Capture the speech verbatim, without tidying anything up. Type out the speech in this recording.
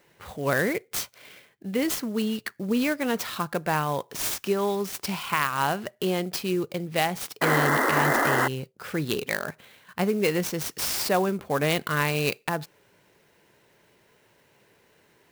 Port. This week, we are going to talk about skills to have and to invest in as a creator. I think that this is so important. I absolutely